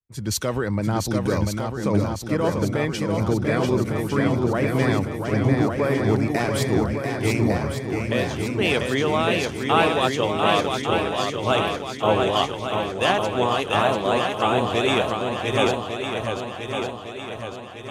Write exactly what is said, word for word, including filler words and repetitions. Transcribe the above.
to discover and Monopoly Go. So get off the bench and go download it for free right now in Google Play or the App Store. Game on. As you may have realized, I watch a lot of sports, like a lot. That's why I like Prime Video. It has